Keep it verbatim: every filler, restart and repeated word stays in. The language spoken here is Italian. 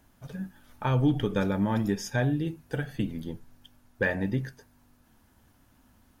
Ha avuto dalla moglie Sally tre figli: Benedict